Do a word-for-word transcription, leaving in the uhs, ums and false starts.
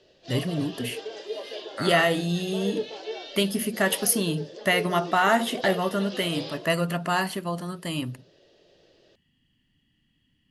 dez minutos. E Ah, aí tem que ficar, tipo assim, pega uma parte, aí volta no tempo, aí pega outra parte e volta no tempo.